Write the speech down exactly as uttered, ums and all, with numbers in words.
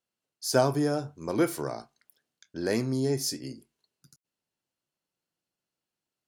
Salvia mellifera, Lamiaceae.